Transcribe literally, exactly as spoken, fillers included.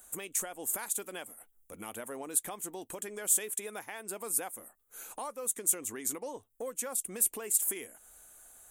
made travel faster than ever, but not everyone is comfortable putting their safety in the hands of a Zephyr. Are those concerns reasonable, or just misplaced fear?